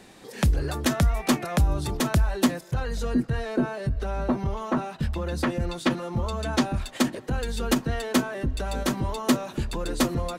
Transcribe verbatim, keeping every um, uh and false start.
De la abajo para abajo sin parar. Estar soltera está de moda, por eso ella no se enamora. Estar soltera está de moda, por eso no va